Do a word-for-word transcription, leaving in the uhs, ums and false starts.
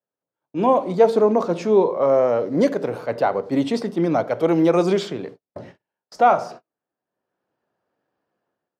Но я все равно хочу э, некоторых хотя бы перечислить имена, которые мне разрешили. Стас.